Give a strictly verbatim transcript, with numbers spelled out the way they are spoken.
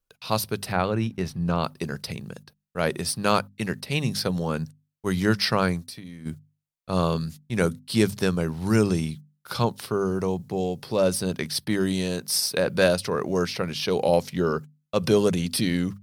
hospitality is not entertainment, right? It's not entertaining someone where you're trying to, um, you know, give them a really comfortable, pleasant experience at best or at worst, trying to show off your ability to